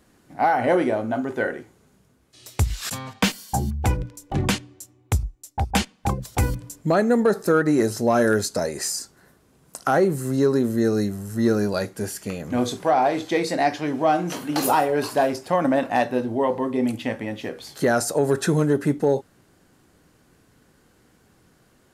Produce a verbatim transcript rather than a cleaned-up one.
All right, here we go, number thirty. My number thirty is Liar's Dice. I really, really, really like this game. No surprise, Jason actually runs the Liar's Dice tournament at the World Board Gaming Championships. Yes, over two hundred people.